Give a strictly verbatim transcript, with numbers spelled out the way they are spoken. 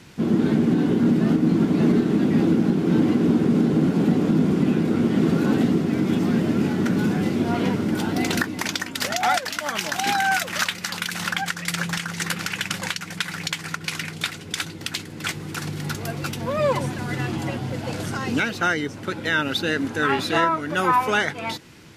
And that's how you put down a seven thirty-seven with no flaps.